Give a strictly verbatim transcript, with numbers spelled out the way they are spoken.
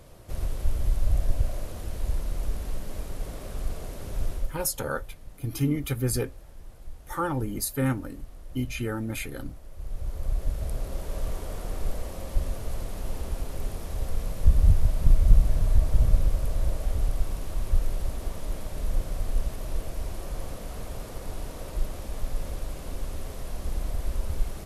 Hastert continued to visit Parnalee's family each year in Michigan.